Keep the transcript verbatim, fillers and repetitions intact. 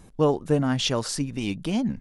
Well, then I shall see thee again.